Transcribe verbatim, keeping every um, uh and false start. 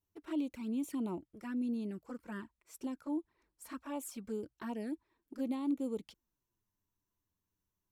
बे फालिथायनि सानाव गामिनि नखरफ्रा सिथ्लाखौ साफा सिबो आरो गोदान गोबोरखि